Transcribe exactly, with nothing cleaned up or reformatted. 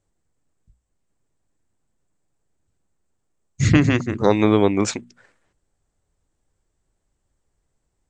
Anladım, anladım.